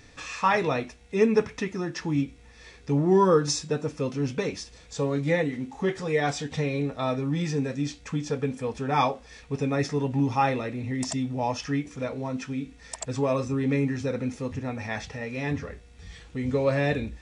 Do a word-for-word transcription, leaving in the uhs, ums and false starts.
highlight in the particular tweet the words that the filter is based. So again, you can quickly ascertain uh, the reason that these tweets have been filtered out with a nice little blue highlighting. Here you see Wall Street for that one tweet, as well as the remainders that have been filtered on the hashtag Android. We can go ahead and